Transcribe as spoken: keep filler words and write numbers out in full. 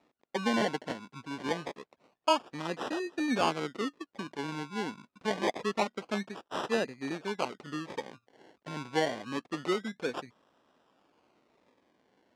I've been evident enthusiastic. Often I'd seen them gather a group of people in a room, perhaps without the faintest shred of it is about to do so, and there make the guilty person